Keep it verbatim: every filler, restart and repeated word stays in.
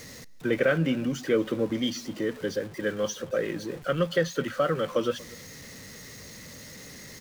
Le grandi industrie automobilistiche presenti nel nostro paese hanno chiesto di fare una cosa